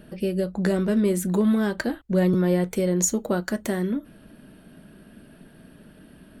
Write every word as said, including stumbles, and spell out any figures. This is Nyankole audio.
Akega kugamba amezi g'omwaka bwanyuma yateeranisa okwakataano.